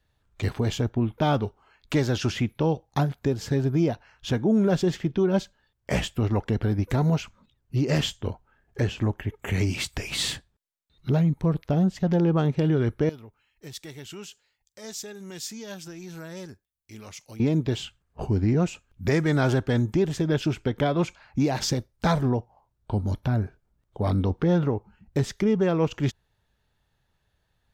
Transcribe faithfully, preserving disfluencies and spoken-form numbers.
que fue sepultado, que resucitó al tercer día, según las Escrituras. Esto es lo que predicamos y esto es lo que creísteis. La importancia del Evangelio de Pedro es que Jesús es el Mesías de Israel y los oyentes judíos deben arrepentirse de sus pecados y aceptarlo como tal. Cuando Pedro escribe a los cristianos,